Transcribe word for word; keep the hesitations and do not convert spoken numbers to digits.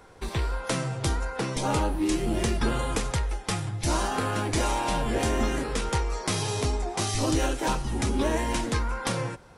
Pagare con il capule